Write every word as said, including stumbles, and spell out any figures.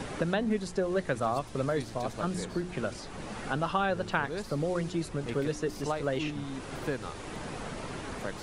The men who distill liquors are, for the most part, unscrupulous, and the higher the tax, the more inducement to elicit distillation. Thinner.